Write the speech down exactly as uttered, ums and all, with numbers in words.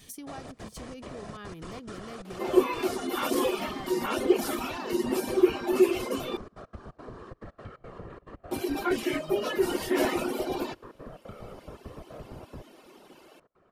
síwájú kì í ṣe pé kí o máa rìn lẹ́gbẹ̀lẹ́gbẹ̀ẹ́.